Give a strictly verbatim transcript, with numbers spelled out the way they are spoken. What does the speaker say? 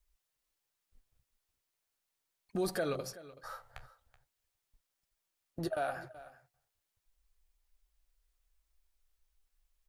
Búscalos. Ya.